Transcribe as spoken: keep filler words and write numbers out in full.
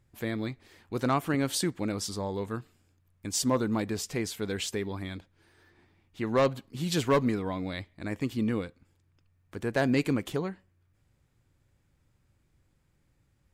family with an offering of soup when it was all over, and smothered my distaste for their stable hand. He rubbed, he just rubbed me the wrong way, and I think he knew it. But did that make him a killer?